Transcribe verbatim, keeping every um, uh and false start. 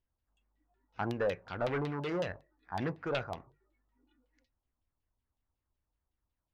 அந்த கடவுளினுடைய அனுக்கிரகம்